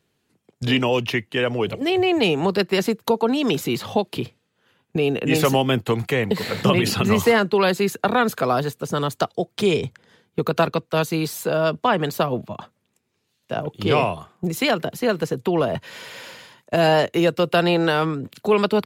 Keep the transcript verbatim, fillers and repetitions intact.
Ginochikkia ja muita. Niin, niin, niin. Mutta ja sitten koko nimi siis hoki. Niin, Iso niin, momentum game, kuten Tomi niin, sanoo. Siis sehän tulee siis ranskalaisesta sanasta okei, joka tarkoittaa siis äh, paimensauvaa. Tämä okei. Jaa. Niin sieltä, sieltä se tulee. Äh, ja tota niin, kuulemma